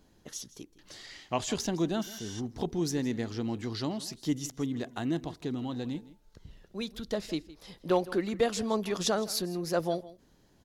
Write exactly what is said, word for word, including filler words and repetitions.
Merci. Alors sur Saint-Gaudens, vous proposez un hébergement d'urgence qui est disponible à n'importe quel moment de l'année ? Oui, tout à fait. Donc l'hébergement d'urgence, nous avons